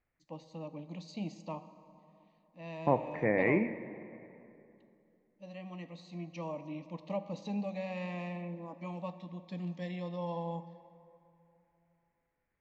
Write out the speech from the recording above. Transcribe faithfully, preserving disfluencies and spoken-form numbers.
risposta da quel grossista. Eh, ok. Però vedremo nei prossimi giorni. Purtroppo, essendo che abbiamo fatto tutto in un periodo